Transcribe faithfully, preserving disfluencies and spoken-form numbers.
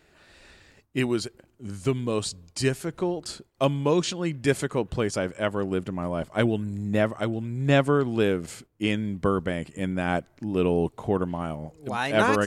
It was the most difficult, emotionally difficult place I've ever lived in my life. I will never, I will never live in Burbank in that little quarter mile. Why ever not?